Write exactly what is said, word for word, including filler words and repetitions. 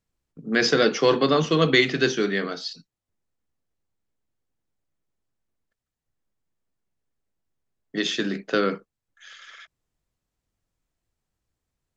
Mesela çorbadan sonra beyti de söyleyemezsin. Yeşillik tabii.